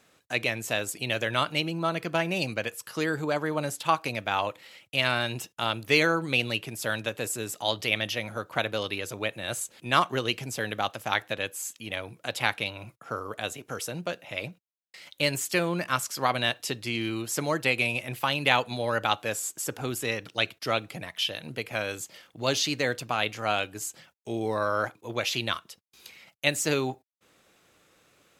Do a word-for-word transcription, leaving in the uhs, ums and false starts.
again says, you know, they're not naming Monica by name, but it's clear who everyone is talking about. And um, they're mainly concerned that this is all damaging her credibility as a witness, not really concerned about the fact that it's, you know, attacking her as a person, but hey. And Stone asks Robinette to do some more digging and find out more about this supposed, like, drug connection, because was she there to buy drugs or was she not? And so